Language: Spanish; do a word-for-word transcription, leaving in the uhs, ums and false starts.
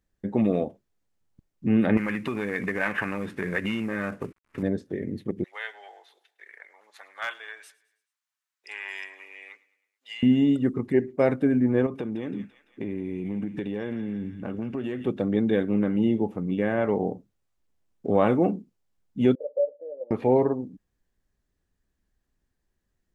como un animalito de, de granja, ¿no? Este, gallinas, para tener este, mis propios huevos, este, algunos animales. Eh, y yo creo que parte del dinero también eh, me invertiría en algún proyecto también de algún amigo, familiar o, o algo. Y otra parte, a lo mejor